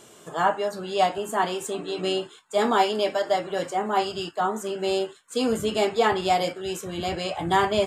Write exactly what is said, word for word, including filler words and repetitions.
စကားပြောဆိုရေးကိစ္စတွေအဆင်ပြေမယ်ကျမ်းမာရေးနဲ့ပတ်သက်ပြီးတော့ကျမ်းမာရေးတွေကောင်းစေမယ်စီးဥစည်းကံပြနေရတဲ့သူတွေဆိုရင်လည်းပဲအနာနဲ့